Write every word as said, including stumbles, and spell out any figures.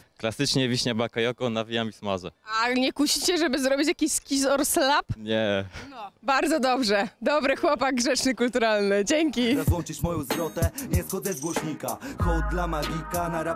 Klasycznie wiśnia bakayoko nawijam i smażę. A nie kusicie, żeby zrobić jakiś skiz or slap? Nie. No. Bardzo dobrze. Dobry chłopak, grzeczny, kulturalny. Dzięki. Złączysz moją zwrotę, nie schodzę z głośnika. Hołd dla magika na